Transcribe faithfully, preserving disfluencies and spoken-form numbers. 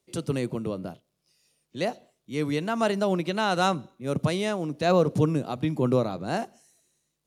துணையை கொண்டு வந்தார் இல்லையா? என்ன மாதிரி இருந்தால் உனக்கு என்ன அதான், நீ ஒரு பையன், உனக்கு தேவை ஒரு பொண்ணு அப்படின்னு கொண்டு வராமல்